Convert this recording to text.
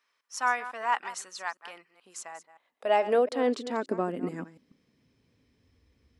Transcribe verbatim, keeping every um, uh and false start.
Sorry for that, Missus Rapkin, he said, but I've no time to talk about it now.